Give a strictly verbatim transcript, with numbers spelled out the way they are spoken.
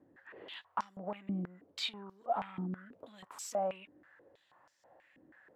um, women to, um, let's say,